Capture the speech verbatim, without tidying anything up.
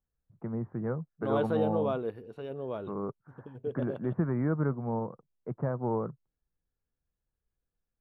que me hizo yo, No, pero esa ya no como vale, esa ya no vale. uh, es que lo, lo hice pedido, pero como hecha por